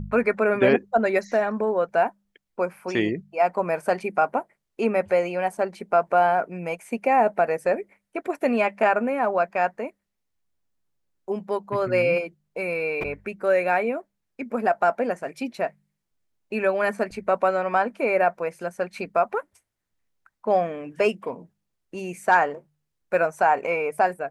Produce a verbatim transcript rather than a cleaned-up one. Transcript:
Porque por lo menos De- cuando yo estaba en Bogotá, pues fui sí, a comer salchipapa y me pedí una salchipapa méxica, al parecer, que pues tenía carne, aguacate, un poco ujú, de eh, pico de gallo y pues la papa y la salchicha. Y luego una salchipapa normal que era pues la salchipapa con bacon y sal, perdón, sal, eh, salsa.